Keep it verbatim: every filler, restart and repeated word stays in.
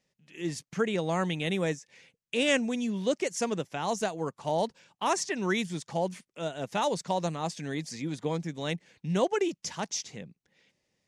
is pretty alarming anyways. And when you look at some of the fouls that were called, Austin Reeves was called, uh, a foul was called on Austin Reeves as he was going through the lane. Nobody touched him.